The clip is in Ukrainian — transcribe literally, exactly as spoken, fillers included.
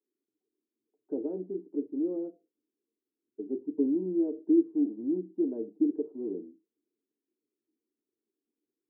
Казанців спричинила заціпеніння в тишу в місті на кілька хвилин.